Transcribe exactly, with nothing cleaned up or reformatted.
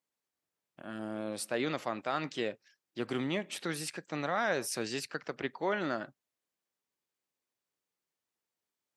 Э, стою на Фонтанке. Я говорю, мне что-то здесь как-то нравится, здесь как-то прикольно.